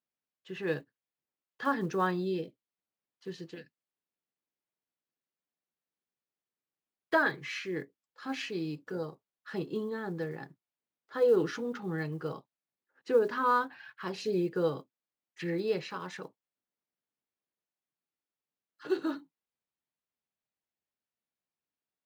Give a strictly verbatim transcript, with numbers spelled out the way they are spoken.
就是他很专业，就是这但是他是一个很阴暗的人，他又有双重人格，就是他还是一个职业杀手。